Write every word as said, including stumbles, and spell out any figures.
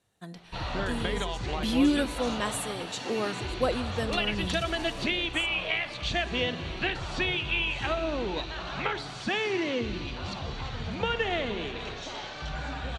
Beautiful message, or what you've been learning. Ladies and gentlemen, the T B S champion, the C E O, Mercedes Moné.